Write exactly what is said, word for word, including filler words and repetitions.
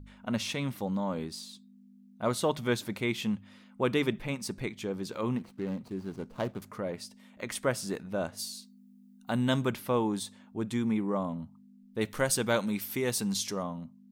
and a shameful noise. Our sort of versification, where David paints a picture of his own experiences as a type of Christ, expresses it thus: Unnumbered foes would do me wrong. They press about me fierce and strong.